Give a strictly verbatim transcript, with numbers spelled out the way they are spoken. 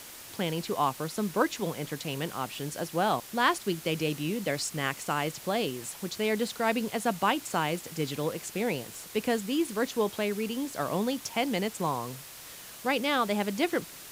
planning to offer some virtual entertainment options as well. Last week, they debuted their snack-sized plays, which they are describing as a bite-sized digital experience, because these virtual play readings are only ten minutes long. Right now, they have a different